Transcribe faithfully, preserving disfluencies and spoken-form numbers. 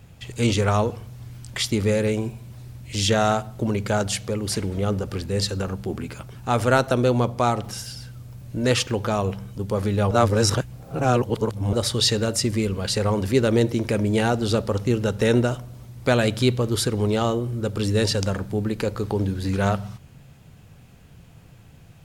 em geral, que estiverem já comunicados pelo cerimonial da Presidência da República. Haverá também uma parte neste local do pavilhão da Avresa, da sociedade civil, mas serão devidamente encaminhados a partir da tenda pela equipa do cerimonial da Presidência da República que conduzirá